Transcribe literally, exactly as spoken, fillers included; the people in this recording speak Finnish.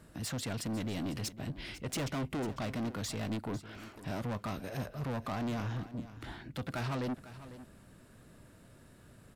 sosiaalisen median niin edespäin. Et sieltä on tullut kaikennäköisiä niin kuin ruoka, ruokaan ja totta kai hallin